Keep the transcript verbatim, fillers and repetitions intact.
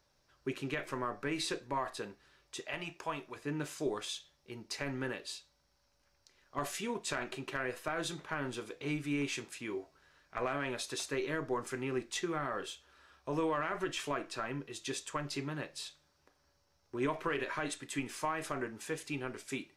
We can get from our base at Barton to any point within the force in ten minutes. Our fuel tank can carry a thousand pounds of aviation fuel, allowing us to stay airborne for nearly two hours, although our average flight time is just twenty minutes. We operate at heights between five hundred and fifteen hundred feet,